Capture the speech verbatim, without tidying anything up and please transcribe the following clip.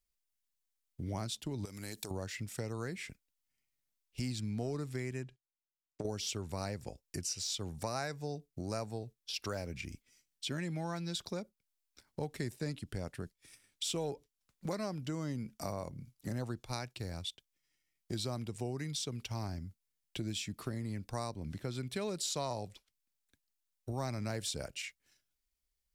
wants to eliminate the Russian Federation. He's motivated for survival. It's a survival level strategy. Is there any more on this clip? Okay, thank you, Patrick. So what I'm doing um, in every podcast is I'm devoting some time to this Ukrainian problem, because until it's solved, we're on a knife's edge.